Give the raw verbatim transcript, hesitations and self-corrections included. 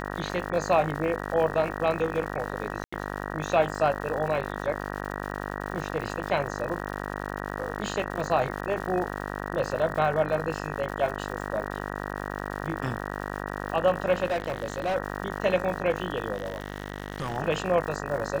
işletme sahibi oradan randevuları kontrol edecek. Müsait saatleri onaylayacak. Müşteri işte kendisi alıp işletme sahibi de bu mesela berberlerde size denk gelmiştir belki. Bir, adam tıraş ederken mesela bir telefon trafiği geliyor adama. Tamam. Tıraşın ortasında mesela